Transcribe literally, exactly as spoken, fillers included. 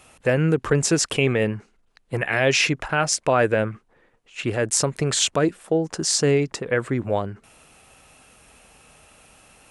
Then the princess came in, and as she passed by them, she had something spiteful to say to every one.